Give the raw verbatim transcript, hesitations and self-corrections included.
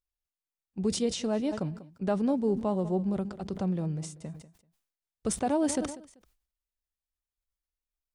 Будь я человеком, давно бы упала в обморок от утомленности. Постаралась от...